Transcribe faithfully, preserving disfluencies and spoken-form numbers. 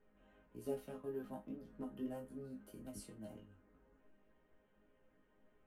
Les affaires relevant uniquement de l'indignité nationale.